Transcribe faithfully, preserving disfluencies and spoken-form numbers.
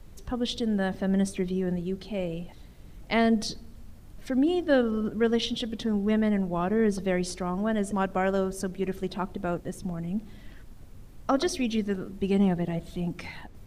It's published in the Feminist Review in the U K. And for me, the relationship between women and water is a very strong one, as Maud Barlow so beautifully talked about this morning. I'll just read you the beginning of it, I think.